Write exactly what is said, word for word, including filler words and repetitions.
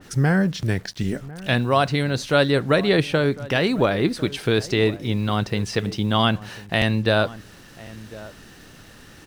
marriage next year. And right here in Australia, radio show Gay Waves, which first aired in nineteen seventy-nine, and uh,